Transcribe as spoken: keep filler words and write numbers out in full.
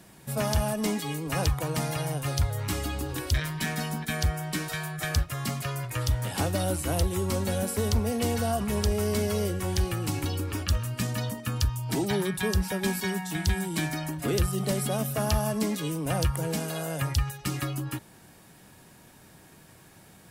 fani ngingaqala abazali bona sekumele bamukele ukuthi umhlaba usujikile wezinto ayisafani njengaqala